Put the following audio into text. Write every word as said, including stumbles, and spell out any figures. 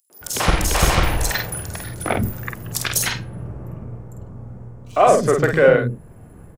Oh, so it's like a